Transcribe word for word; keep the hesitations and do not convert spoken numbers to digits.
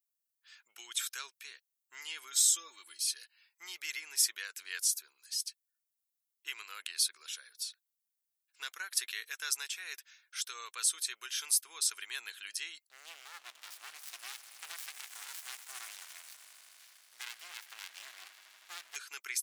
Будь в толпе, не высовывайся, не бери на себя ответственность. И многие соглашаются. На практике это означает, что, по сути, большинство современных людей не могут позволить себе отдых на приставке.